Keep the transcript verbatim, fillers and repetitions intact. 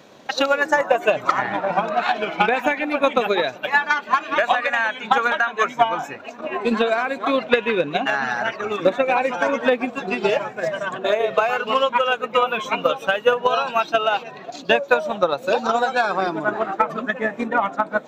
চারশো করে চাইতেছেন, বেচা কিনি কত করে? বেচা কিনা তিনশো করে দাম করছে বলছে। তিনশো আর একটু উঠলে দিবেন না? দর্শক আর একটু উঠলে কিন্তু দিবে। এই বাইরের মুরগগুলো কিন্তু অনেক সুন্দর, সাইজেও বড়, মাশাআল্লাহ দেখতেও সুন্দর আছে।